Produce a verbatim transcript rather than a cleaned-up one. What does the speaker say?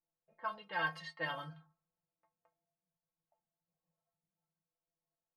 Kandidaten stellen.